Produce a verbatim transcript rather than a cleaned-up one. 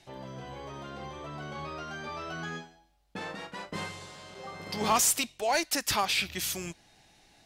Du hast die Beutetasche gefunden.